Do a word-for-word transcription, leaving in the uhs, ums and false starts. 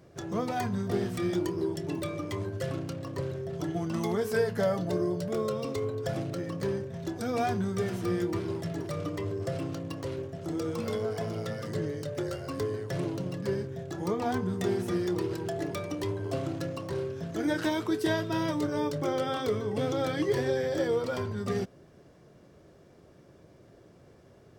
Obanu beze urumbu Omuntu wese kamurumbu Andende Obanu beze urumbu Obanu beze urumbu Oraka kuchama urumbu Oh yeah Obanu beze